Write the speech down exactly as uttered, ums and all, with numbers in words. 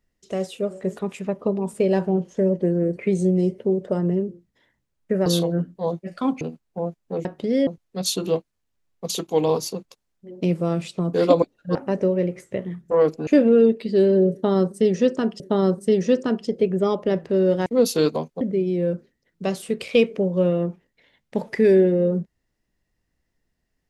Je t'assure que quand tu vas commencer l'aventure de cuisiner tout toi-même, tu vas, Bien sûr. Ouais. quand tu Mm. Ouais. Ouais. vas rapide, Ouais. Merci bien. Merci pour la recette. et ben, je t'en Et prie, là, tu vas adorer l'expérience. ouais, Tu veux que, enfin, c'est juste un petit, enfin, c'est juste un petit exemple un peu je vais essayer d'en faire. rapide et euh, bah, sucré pour, euh, pour que